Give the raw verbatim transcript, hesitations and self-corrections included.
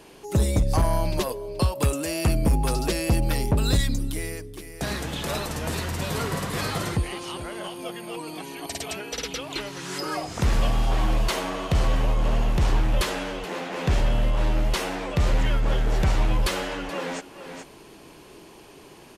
Please, I'm up, oh believe me, believe me, believe me. Yeah, yeah. Hey, shut up, I'm looking over the shoot gun.